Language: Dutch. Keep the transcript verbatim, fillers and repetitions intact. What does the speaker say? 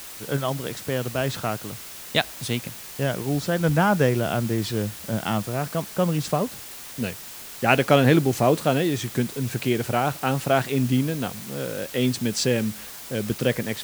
een andere expert erbij schakelen. Ja, zeker. Ja, Roel, zijn er nadelen aan deze uh, aanvraag? Kan, kan er iets fout? Nee. Ja, er kan een heleboel fout gaan. Hè? Dus je kunt een verkeerde vraag, aanvraag indienen. Nou, uh, eens met Sam, uh, betrek een expert